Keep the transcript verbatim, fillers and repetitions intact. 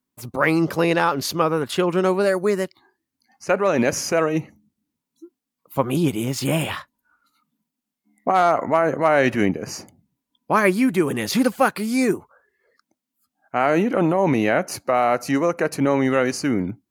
his brain clean out and smother the children over there with it. Is that really necessary? For me, it is, yeah. Why, why, why are you doing this? Why are you doing this? Who the fuck are you? Uh, you don't know me yet, but you will get to know me very soon.